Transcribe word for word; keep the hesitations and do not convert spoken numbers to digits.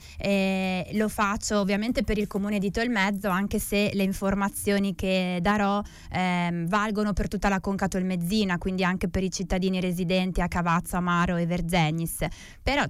Eh, lo faccio ovviamente per il comune di Tolmezzo, anche se le informazioni che darò eh, valgono per tutta la Conca Tolmezzina, quindi anche per i cittadini residenti a Cavazzo, Amaro e Verzegnis. Però